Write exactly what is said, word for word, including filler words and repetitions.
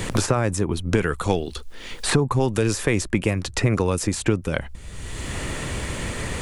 Besides, it was bitter cold, so cold that his face began to tingle as he stood there.